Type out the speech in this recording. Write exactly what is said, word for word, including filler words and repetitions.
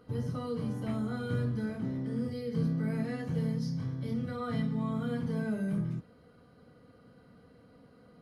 with holy thunder, and lead us breathless in awe and wonder.